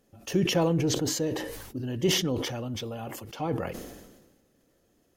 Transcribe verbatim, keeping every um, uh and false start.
Two challenges per set, with an additional challenge allowed for tie-break.